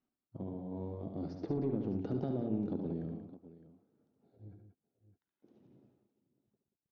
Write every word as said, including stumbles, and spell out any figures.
어, 아, 스토리가 좀 탄탄한가 보네요.